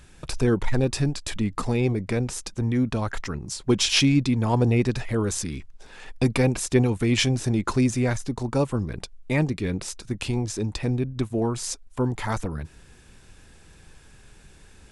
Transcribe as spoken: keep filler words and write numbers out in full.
Their penitent to declaim against the new doctrines, which she denominated heresy, against innovations in ecclesiastical government, and against the king's intended divorce from Catherine.